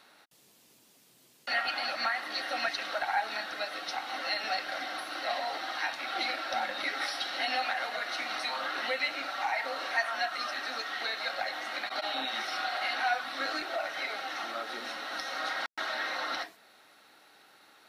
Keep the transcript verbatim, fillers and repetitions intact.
Everything reminds me so much of what I went through as a child, and like I'm so happy for you and proud of you. And no matter what you do, living idle has nothing to do with where your life is gonna go. And I really love you. I love you.